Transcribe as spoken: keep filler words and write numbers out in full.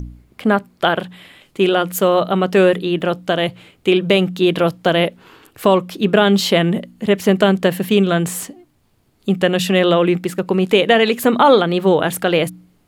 knattar till alltså amatöridrottare, till bänkidrottare, folk i branschen, representanter för Finlands internationella olympiska kommitté. Där är liksom alla nivåer ska läsa.